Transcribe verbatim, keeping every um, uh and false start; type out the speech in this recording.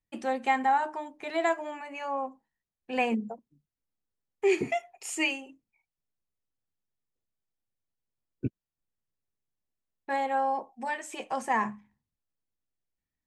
Y tú el que andaba con, que él era como medio lento. Sí, pero bueno, sí, o sea,